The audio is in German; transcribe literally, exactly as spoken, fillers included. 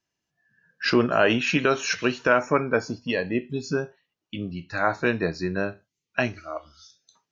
Schon Aischylos spricht davon, dass sich die Erlebnisse in die Tafeln der Sinne eingraben.